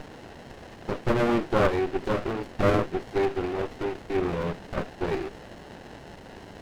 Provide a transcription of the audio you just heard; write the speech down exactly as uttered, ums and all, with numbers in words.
The following day, the Japanese power received a Nazi hero at sea.